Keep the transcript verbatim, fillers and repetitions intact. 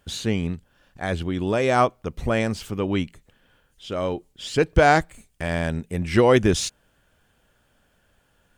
scene as we lay out the plans for the week. So sit back and enjoy this.